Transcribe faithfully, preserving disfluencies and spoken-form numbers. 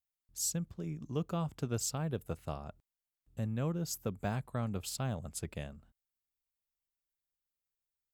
Simply look off to the side of the thought and notice the background of silence again.